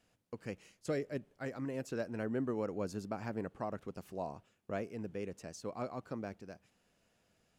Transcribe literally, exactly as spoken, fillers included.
Okay, so I, I, I'm going to answer that, and then I remember what it was. It was about having a product with a flaw, right, in the beta test. So I'll, I'll come back to that.